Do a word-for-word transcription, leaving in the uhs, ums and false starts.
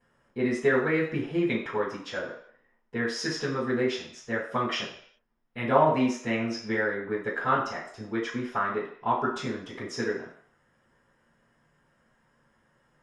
It is their way of behaving towards each other, their system of relations, their function. And all these things vary with the context in which we find it opportune to consider them.